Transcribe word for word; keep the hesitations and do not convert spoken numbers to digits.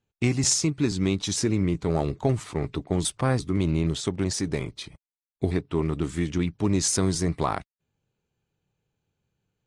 Eles simplesmente se limitam a um confronto com os pais do menino sobre o incidente. O retorno do vídeo e punição exemplar.